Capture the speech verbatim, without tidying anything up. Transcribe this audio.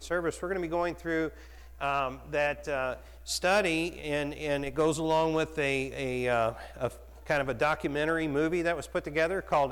service, we're going to be going through um, that uh, study, and, and it goes along with a, a, uh, a kind of a documentary movie that was put together called